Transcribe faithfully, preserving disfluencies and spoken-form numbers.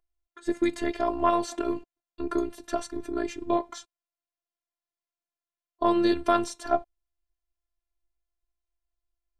Because if we take our milestone and go into task information box, on the advanced tab,